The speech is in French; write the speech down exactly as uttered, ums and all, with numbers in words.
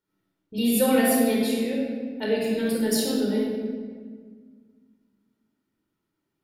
Lisant la signature avec une intonation de raison.